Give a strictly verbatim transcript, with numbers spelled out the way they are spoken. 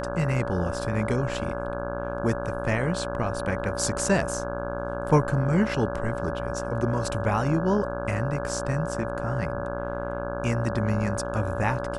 enable us to negotiate, with the fairest prospect of success, for commercial privileges of the most valuable and extensive kind in the dominions of that